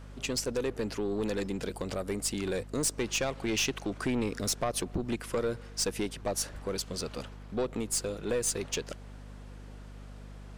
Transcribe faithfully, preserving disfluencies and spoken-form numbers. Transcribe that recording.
cinci sute de lei pentru unele dintre contravențiile, în special cu ieșit cu câinii în spațiu public fără să fie echipați corespunzător. Botniță, lesă, et cetera.